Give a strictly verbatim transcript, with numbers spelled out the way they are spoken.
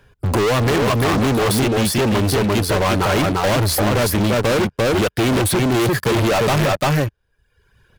گوا میں مقامی موسیقی کے منظر کی توانائی اور زندہ دلی پر یقین سے دیکھ کر ہی آتا ہے